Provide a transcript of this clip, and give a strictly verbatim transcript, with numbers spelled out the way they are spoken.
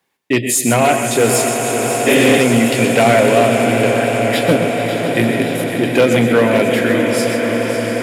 It's not just anything you can dial up either. It it it doesn't grow on trees.